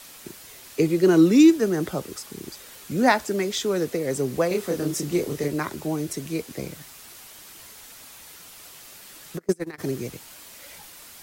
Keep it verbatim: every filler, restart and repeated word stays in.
If you're going to leave them in public schools, you have to make sure that there is a way for them to get what they're not going to get there. Because they're not going to get it.